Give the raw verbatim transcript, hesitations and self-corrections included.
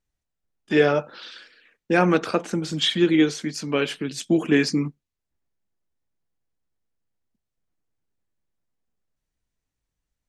der ja mir trotzdem ein bisschen schwierig ist, wie zum Beispiel das Buch lesen.